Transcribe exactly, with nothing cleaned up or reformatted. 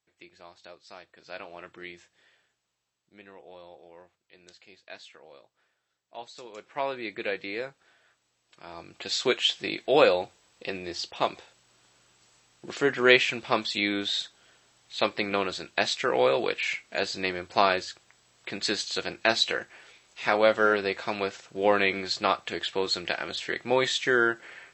the exhaust outside, because I don't want to breathe mineral oil, or in this case, ester oil. Also, it would probably be a good idea um, to switch the oil in this pump. Refrigeration pumps use something known as an ester oil, which, as the name implies, consists of an ester. However, they come with warnings not to expose them to atmospheric moisture,